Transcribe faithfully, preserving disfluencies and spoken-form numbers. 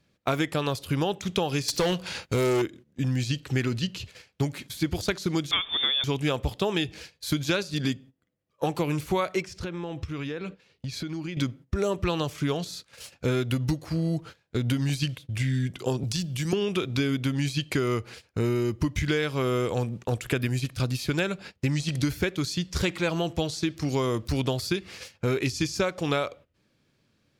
avec un instrument tout en restant euh, une musique mélodique. Donc c'est pour ça que ce mode aujourd'hui est important, mais ce jazz, il est encore une fois extrêmement pluriel. Il se nourrit de plein plein d'influences, euh, de beaucoup de musique du, en, dite du monde, de, de musique euh, euh, populaire, euh, en, en tout cas des musiques traditionnelles, des musiques de fête aussi, très clairement pensées pour, euh, pour danser. Euh, et c'est ça qu'on a